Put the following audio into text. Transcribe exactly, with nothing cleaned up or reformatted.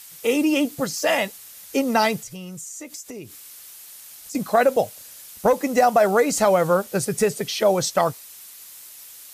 eighty-eight percent in nineteen sixty. It's incredible. Broken down by race, however, the statistics show a stark